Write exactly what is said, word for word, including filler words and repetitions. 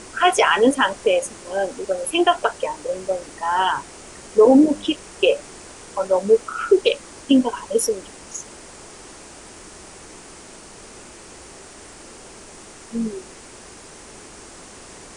하지 않은 상태에서는 이거는 생각밖에 안 되는 거니까 너무 깊게, 어, 너무 크게 생각 안 했으면 좋겠어요. 음.